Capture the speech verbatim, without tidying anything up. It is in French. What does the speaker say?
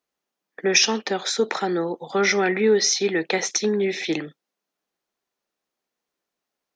Le chanteur soprano rejoint lui aussi le casting du film.